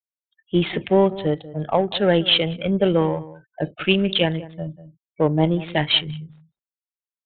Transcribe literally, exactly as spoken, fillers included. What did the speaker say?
He supported an alteration in the law of primogeniture for many sessions.